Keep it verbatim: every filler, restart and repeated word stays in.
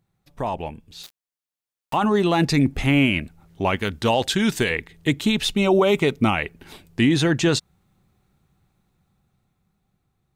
problems. Unrelenting pain, like a dull toothache. It keeps me awake at night. These are just